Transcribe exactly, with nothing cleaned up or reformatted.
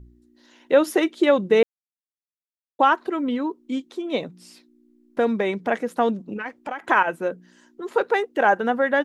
Eu sei que eu dei quatro mil e quinhentos também para questão para casa. Não foi para entrada, na verdade